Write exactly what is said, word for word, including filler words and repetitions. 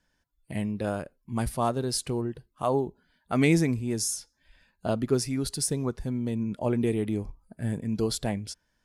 And uh, my father is told how amazing he is uh, because he used to sing with him in All India Radio uh, in those times.